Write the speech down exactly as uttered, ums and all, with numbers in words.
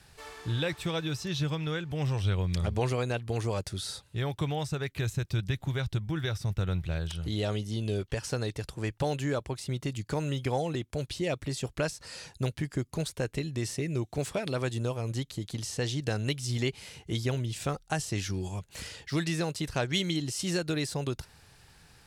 L'actu radio aussi, Jérôme Noël. Bonjour Jérôme. Ah, bonjour Rénal, bonjour à tous. Et on commence avec cette découverte bouleversante à Lonne-Plage. Hier midi, une personne a été retrouvée pendue à proximité du camp de migrants. Les pompiers appelés sur place n'ont pu que constater le décès. Nos confrères de La Voix du Nord indiquent qu'il s'agit d'un exilé ayant mis fin à ses jours. Je vous le disais en titre, à huit mille, six adolescents de